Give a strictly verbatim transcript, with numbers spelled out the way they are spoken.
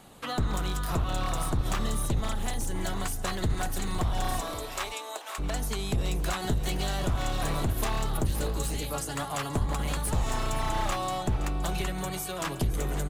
That money cost hundreds in my hands and I'ma spend them out tomorrow. Hating with no bestie, you ain't got nothing at all. I don't fuck, I'm just a goose city boss and all of my money talk. I'm getting money so I'ma keep proving them.